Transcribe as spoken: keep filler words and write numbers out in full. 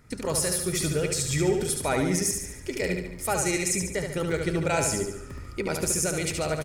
esse processo com estudantes de outros países que querem fazer esse intercâmbio aqui no Brasil. E mais precisamente, claro,